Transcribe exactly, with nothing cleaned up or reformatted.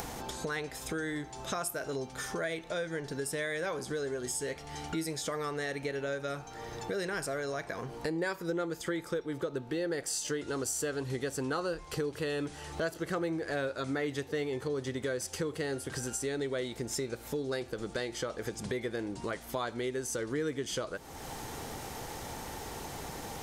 plank through past that little crate over into this area. That was really, really sick. Using strong arm there to get it over. Really nice, I really like that one. And now for the number three clip, we've got the B M X Street number seven, who gets another kill cam. That's becoming a, a major thing in Call of Duty Ghosts, kill cams, because it's the only way you can see the full length of a bank shot if it's bigger than like five meters, so really good shot there.